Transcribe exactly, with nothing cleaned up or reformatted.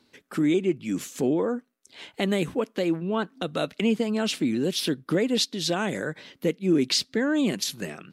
created you for, and they what they want above anything else for you. That's their greatest desire, that you experience them